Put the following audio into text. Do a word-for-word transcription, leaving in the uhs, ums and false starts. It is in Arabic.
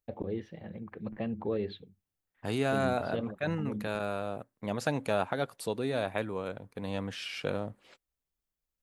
كويسة يعني، يمكن مكان كويس هي في السفر مكان ك عموما. يعني مثلا كحاجة اقتصادية هي حلوة، لكن هي مش